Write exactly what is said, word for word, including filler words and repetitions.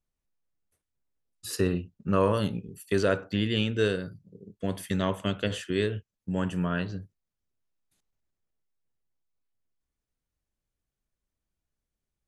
Sei. Não, fez a trilha ainda, o ponto final foi uma cachoeira. Bom demais, né?